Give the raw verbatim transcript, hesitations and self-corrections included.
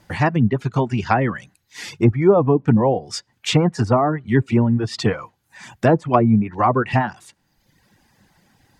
are having difficulty hiring. If you have open roles, chances are you're feeling this too. That's why you need Robert Half.